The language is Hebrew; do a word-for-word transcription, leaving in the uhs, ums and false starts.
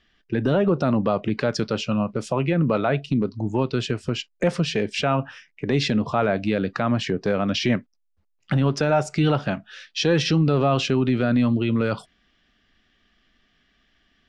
לדרג אותנו באפליקציות השונות, לפרגן בלייקים, בתגובות, איפה שאפשר, כדי שנוכל להגיע לכמה שיותר אנשים. אני רוצה להזכיר לכם ששום דבר שאודי ואני אומרים לא יכול